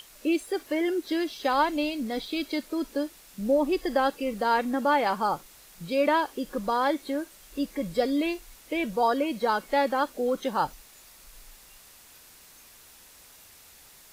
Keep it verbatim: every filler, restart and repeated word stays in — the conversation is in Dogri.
इस फिल्म च शाह ने नशे च धुत मोहित दा किरदार नभाया हा, जेह्ड़ा इकबाल च इक जल्ले ते बौले जागतै दा कोच हा।